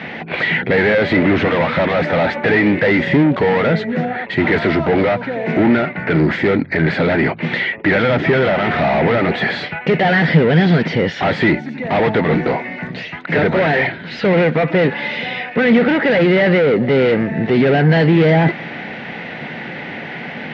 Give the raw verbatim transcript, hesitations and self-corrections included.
La idea es incluso rebajarla hasta las treinta y cinco horas sin que esto suponga una reducción en el salario. Pilar García de La Granja, buenas noches. ¿Qué tal, Ángel? Buenas noches. Así, a bote pronto. ¿Qué te parece? Sobre el papel. Bueno, yo creo que la idea de, de, de Yolanda Díaz